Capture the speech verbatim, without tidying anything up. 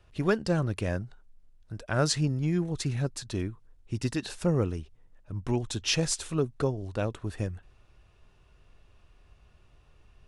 He went down again, and as he knew what he had to do, he did it thoroughly, and brought a chest full of gold out with him.